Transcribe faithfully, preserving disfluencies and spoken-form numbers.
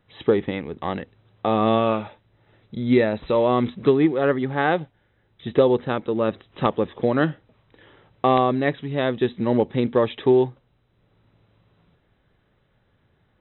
spray paint was on it. Uh, yeah, so um, delete whatever you have. Just double tap the left top left corner. Um, next we have just a normal paintbrush tool.